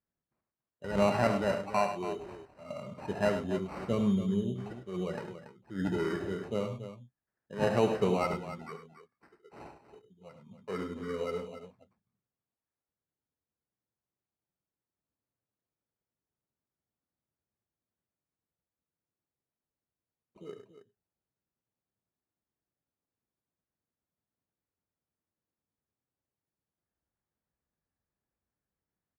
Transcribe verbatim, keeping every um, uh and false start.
and then I'll have that pop list uh, to have just some money for like, like three days or so, and that helps a lot of people. Part of the deal, I don't, I don't have.